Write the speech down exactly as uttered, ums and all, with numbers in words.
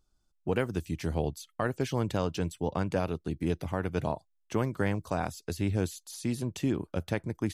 Whatever the future holds, artificial intelligence will undoubtedly be at the heart of it all. Join Graham Class as he hosts Season two of Technically